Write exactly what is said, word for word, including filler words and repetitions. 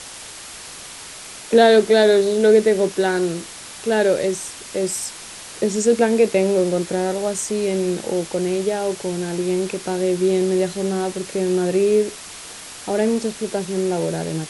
Claro, claro, eso es lo que tengo plan. Claro, es, es, ese es el plan que tengo, encontrar algo así en, o con ella o con alguien que pague bien media jornada, porque en Madrid ahora hay mucha explotación laboral en la